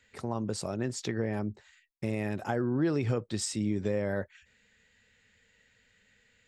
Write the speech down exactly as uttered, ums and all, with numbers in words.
Columbus on Instagram, and I really hope to see you there.